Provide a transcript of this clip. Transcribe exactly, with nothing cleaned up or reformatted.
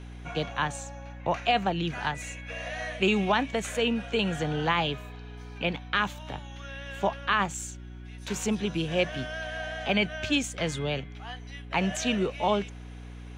get us or ever leave us. They want the same things in life and after for us to simply be happy and at peace as well, until we all